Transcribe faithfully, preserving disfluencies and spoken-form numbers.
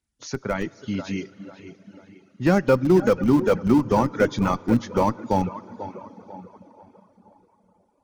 subscribe कीजिए या W W W dot रचनाकुंज dot com